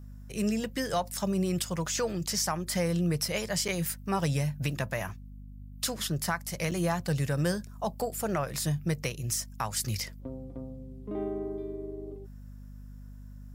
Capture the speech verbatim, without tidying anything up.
En lille bid op fra min introduktion til samtalen med teaterchef Maria Vinterberg. Tusind tak til alle jer, der lytter med, og god fornøjelse med dagens afsnit.